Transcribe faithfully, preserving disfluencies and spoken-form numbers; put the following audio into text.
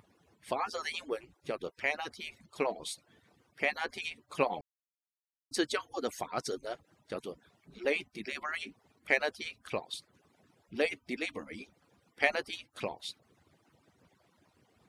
罚则的英文叫做 penalty clause，penalty clause。一次交货的罚则呢，叫做 late delivery penalty clause，late delivery penalty clause。